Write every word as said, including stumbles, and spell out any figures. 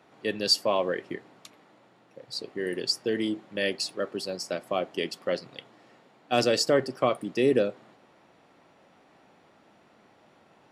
in this file right here. Okay, so here it is, thirty megs represents that five gigs presently. As I start to copy data,